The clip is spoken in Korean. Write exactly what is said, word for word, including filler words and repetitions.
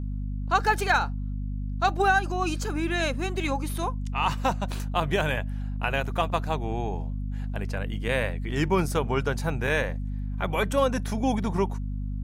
아 깜짝이야. 아 뭐야 이거 이 차 왜 이래? 회원들이 여기 있어? 아, 아 미안해. 아 내가 또 깜빡하고. 아니 있잖아 이게 그 일본서 몰던 차인데 아 멀쩡한데 두고 오기도 그렇고